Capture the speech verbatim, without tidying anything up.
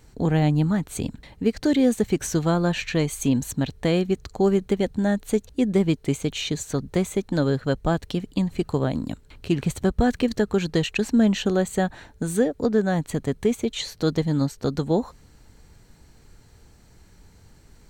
у реанімації. Вікторія зафіксувала ще сім смертей від ковід дев'ятнадцять і дев'ять тисяч шістсот десять нових випадків інфікування. Кількість випадків також дещо зменшилася з одинадцять тисяч сто дев'яносто два